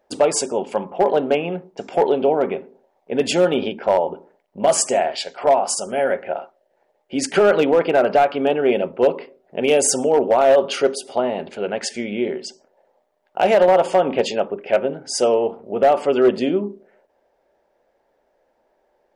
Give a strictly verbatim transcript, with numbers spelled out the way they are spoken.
bicycled from Portland, Maine to Portland, Oregon, in a journey he called Mustache Across America. He's currently working on a documentary and a book, and he has some more wild trips planned for the next few years. I had a lot of fun catching up with Kevin, so without further ado,